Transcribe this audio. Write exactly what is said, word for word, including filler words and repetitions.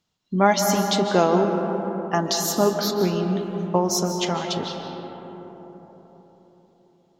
Mercy to Go and Smokescreen also charted.